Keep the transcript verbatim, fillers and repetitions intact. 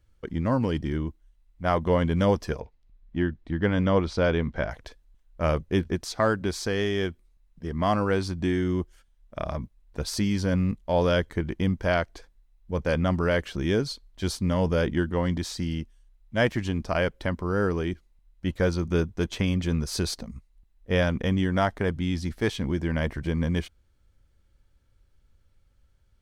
what you normally do, now going to no-till. You're you're going to notice that impact. Uh, it, it's hard to say the amount of residue, um, the season, all that could impact what that number actually is. Just know that you're going to see nitrogen tie up temporarily because of the, the change in the system. And and you're not going to be as efficient with your nitrogen initially.